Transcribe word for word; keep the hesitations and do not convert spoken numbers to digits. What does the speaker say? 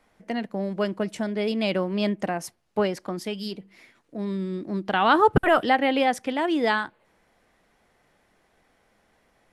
tener como un buen colchón de dinero mientras puedes conseguir un, un trabajo, pero la realidad es que la vida